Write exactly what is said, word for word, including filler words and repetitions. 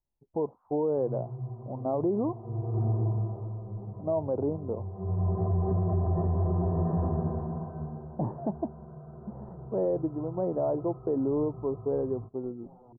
Por fuera, ¿un abrigo? No, me rindo. Bueno, yo me imaginaba algo peludo por fuera, yo, pero